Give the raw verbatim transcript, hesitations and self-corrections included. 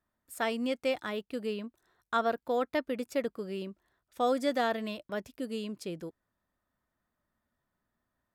സൈന്യത്തെ അയയ്ക്കുകയും അവർ കോട്ട പിടിച്ചെടുക്കുകയും ഫൗജദാറിനെ വധിക്കുകയും ചെയ്തു.